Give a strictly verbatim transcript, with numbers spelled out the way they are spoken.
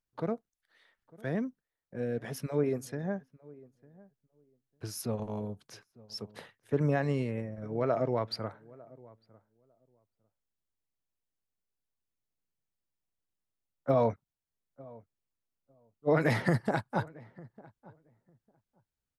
فاهم؟ آه، بحيث ان هو ينساها. بالظبط بالظبط. فيلم يعني ولا اروع بصراحة. اه. وانا